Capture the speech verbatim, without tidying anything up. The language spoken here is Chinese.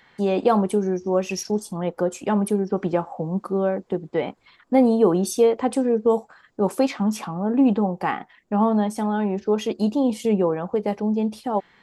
些，要么就是说是抒情类歌曲，要么就是说比较红歌，对不对？那你有一些，它就是说有非常强的律动感，然后呢，相当于说是一定是有人会在中间跳舞，